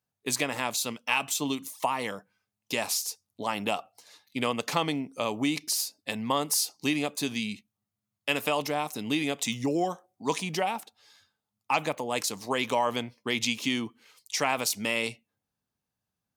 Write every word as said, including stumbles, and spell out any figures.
is going to have some absolute fire guests lined up. You know, in the coming uh, weeks and months leading up to the N F L draft and leading up to your rookie draft, I've got the likes of Ray Garvin, Ray G Q, Travis May,